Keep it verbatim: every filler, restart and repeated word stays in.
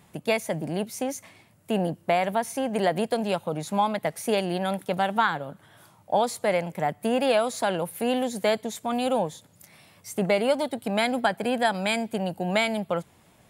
διαφορετικές αντιλήψεις, την υπέρβαση, δηλαδή τον διαχωρισμό μεταξύ Ελλήνων και βαρβάρων. Όσπερεν κρατήρι έως αλλοφίλους δε τους πονηρούς. Στην περίοδο του κειμένου «Πατρίδα μεν την οικουμένη προ...